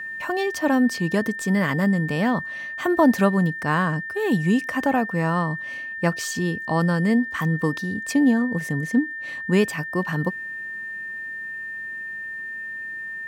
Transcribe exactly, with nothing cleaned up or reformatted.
평일처럼 즐겨 듣지는 않았는데요. 한번 들어보니까 꽤 유익하더라고요. 역시 언어는 반복이 중요. 웃음 웃음. 왜 자꾸 반복